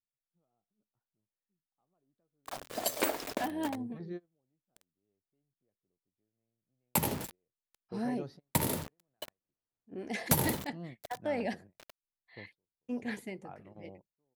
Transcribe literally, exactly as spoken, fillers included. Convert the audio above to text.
あまり歌続けてあのろくじゅうもにさいでせんきゅうひゃくろくじゅうねんにねん生まれで北はい。海道新幹線よりも長生き。うん。例えがなるほどね。そうそう新幹線とあ比べる。の